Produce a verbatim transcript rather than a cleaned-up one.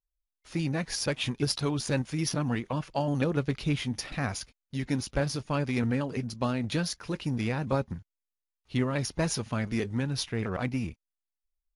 The next section is to send the summary of all notification tasks. You can specify the email I Ds by just clicking the Add button. Here I specify the administrator I D.